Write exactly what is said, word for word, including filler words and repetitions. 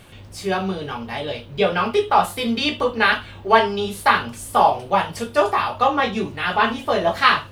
เชื่อมือน้องได้เลยเดี๋ยวน้องติดต่อซินดี้ปุ๊บนะวันนี้สั่งสองวันชุดเจ้าสาวก็มาอยู่หน้าบ้านพี่เฟิร์นแล้วค่ะ